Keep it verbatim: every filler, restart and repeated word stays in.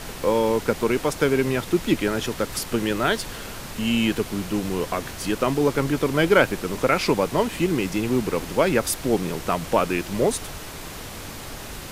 которые поставили меня в тупик. Я начал так вспоминать и такой думаю, а где там была компьютерная графика? Ну хорошо, в одном фильме «День выборов два» я вспомнил, там падает мост,